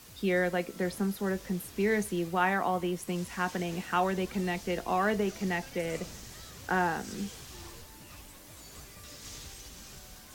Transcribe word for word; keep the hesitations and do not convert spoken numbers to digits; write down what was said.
here, like there's some sort of conspiracy. Why are all these things happening? How are they connected? Are they connected? Um,